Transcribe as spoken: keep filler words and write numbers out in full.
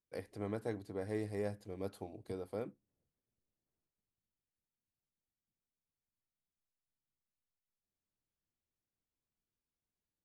اهتماماتك بتبقى هي هي اهتماماتهم وكده، فاهم؟